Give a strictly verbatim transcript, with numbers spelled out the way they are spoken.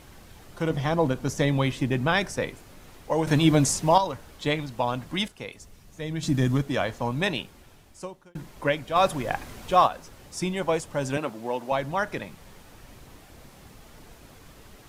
could have handled it the same way she did MagSafe, or with an even smaller James Bond briefcase, same as she did with the iPhone Mini. So could Greg Joswiak, Jaws, Senior Vice President of Worldwide Marketing.